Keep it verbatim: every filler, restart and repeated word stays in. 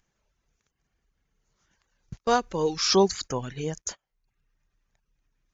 Папа ушел в туалет.